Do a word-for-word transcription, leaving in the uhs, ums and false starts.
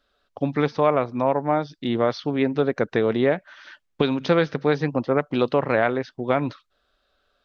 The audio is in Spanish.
cumples todas las normas y vas subiendo de categoría, pues muchas veces te puedes encontrar a pilotos reales jugando.